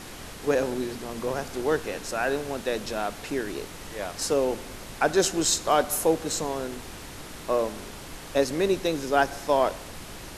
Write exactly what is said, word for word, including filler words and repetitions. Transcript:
where we was gonna go have to work at. So I didn't want that job, period. Yeah. So I just would start focus on um, as many things as I thought